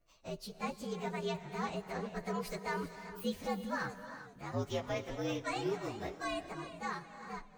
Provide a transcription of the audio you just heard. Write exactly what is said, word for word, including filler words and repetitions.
Читать или говорят, да, это потому что там цифра два. Да? Вот я поэтому и... Поэтому, поэтому, да, да.